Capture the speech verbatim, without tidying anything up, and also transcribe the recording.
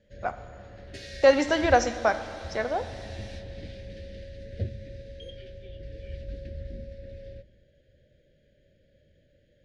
Va. ¿Te has visto Jurassic Park, cierto?